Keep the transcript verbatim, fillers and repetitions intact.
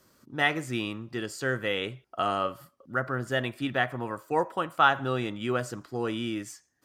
magazine did a survey of representing feedback from over four point five million U S employees